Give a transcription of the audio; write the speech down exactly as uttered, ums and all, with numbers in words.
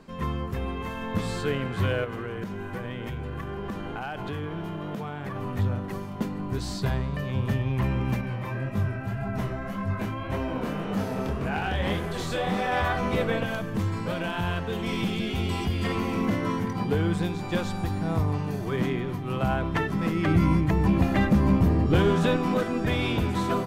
Seems everything I do winds up the same. I hate to say I'm giving up, but I believe losing's just become a way of life with me. Losing wouldn't be so